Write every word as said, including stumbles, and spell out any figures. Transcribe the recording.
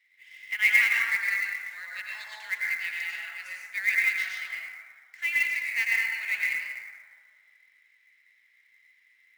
And I have heard this before, but also directing my show is very much kind of exactly what I do.